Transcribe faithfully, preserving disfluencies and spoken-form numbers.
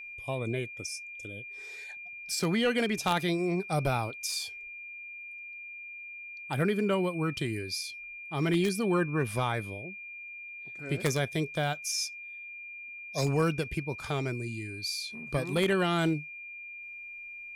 pollinate this today. So we are going to be talking about, I don't even know what word to use. I'm going to use the word revival okay. because I think that's a word that people commonly use. Mm-hmm. But later on,